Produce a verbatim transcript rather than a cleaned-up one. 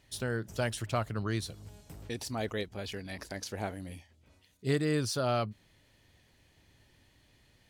Thanks for talking to Reason. It's my great pleasure, Nick. Thanks for having me. It is... Uh,